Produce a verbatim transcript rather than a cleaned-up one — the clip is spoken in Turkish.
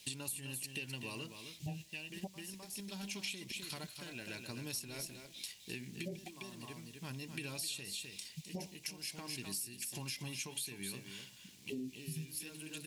nasıl yönettiklerine bağlı. Yani benim, benim bahsettiğim daha çok şey karakterle alakalı. Mesela e, bir, benim amirim hani biraz şey e, çok konuşkan birisi. Konuşmayı çok seviyor. E, biraz önce